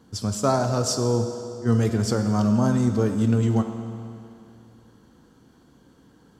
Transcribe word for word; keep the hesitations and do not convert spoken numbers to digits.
It's my side hustle. You were making a certain amount of money, but you knew you weren't